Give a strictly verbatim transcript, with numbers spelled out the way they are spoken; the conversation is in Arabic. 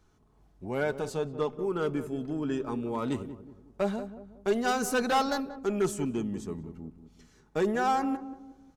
ويتصدقون بفضول أموالهم أها أنيان سجدالن الناس دم يسجدوا أنيان